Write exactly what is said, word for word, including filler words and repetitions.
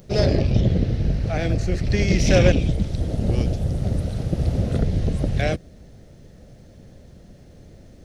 I am fifty-seven. Good.